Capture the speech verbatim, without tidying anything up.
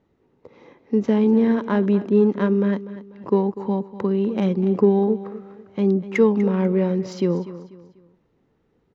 Zainal Abidin Ahmad, Goh Koh Pui and Goh and Jo Marion Seow.